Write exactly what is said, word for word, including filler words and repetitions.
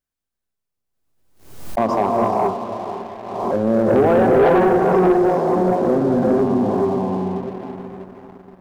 اه صح صح. آه، هو يعني